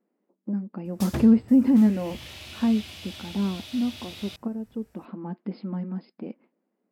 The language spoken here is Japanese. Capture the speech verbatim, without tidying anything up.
なんかヨガ教室みたいなの入ってから、なんかそこからちょっとハマってしまいまして、